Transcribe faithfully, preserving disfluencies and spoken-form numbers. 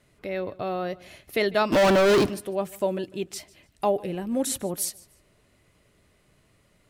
og fælde dom over noget i den store Formel et og eller motorsports